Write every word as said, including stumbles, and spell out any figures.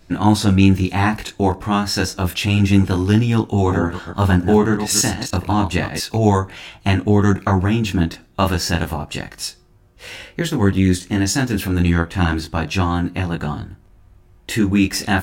can also mean the act or process of changing the lineal order of an ordered set of objects or an ordered arrangement of a set of objects. Here's the word used in a sentence from the New York Times by John Elegant. Two weeks after